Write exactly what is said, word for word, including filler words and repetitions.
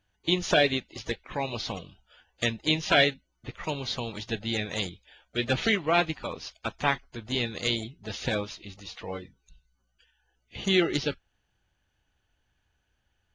Inside it is the chromosome, and inside the chromosome is the D N A. When the free radicals attack the D N A, the cells is destroyed. Here is a